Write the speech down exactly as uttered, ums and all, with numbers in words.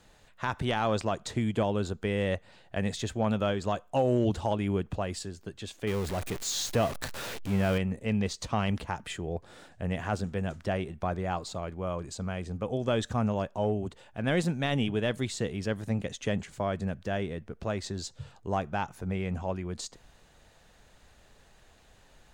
Happy Hour's like two dollars a beer, and it's just one of those like old Hollywood places that just feels like it's stuck, you know, in, in this time capsule, and it hasn't been updated by the outside world. It's amazing. But all those kind of like old, and there isn't many with every cities, everything gets gentrified and updated, but places like that for me in Hollywood st-